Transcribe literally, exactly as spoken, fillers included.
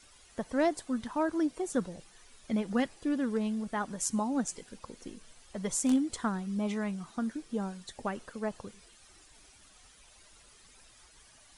The threads were hardly visible, and it went through the ring without the smallest difficulty, at the same time measuring a hundred yards quite correctly.